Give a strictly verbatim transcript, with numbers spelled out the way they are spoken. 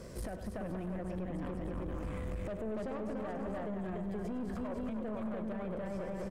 subsequently has given us. But the result of that has been a disease called endocarditis.